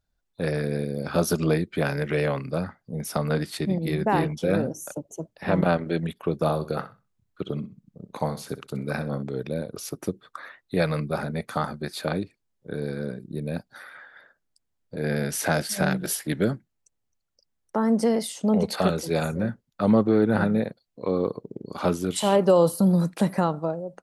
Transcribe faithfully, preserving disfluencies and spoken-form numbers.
e, hazırlayıp yani reyonda insanlar içeri Hmm, belki böyle girdiğinde ıslatıp. hemen bir mikrodalga fırın konseptinde hemen böyle ısıtıp yanında hani kahve çay e, yine e, self Hmm. servis gibi Bence şuna o dikkat tarz yani. etsin. Ama böyle Hmm. hani o hazır Çay da olsun mutlaka bu arada.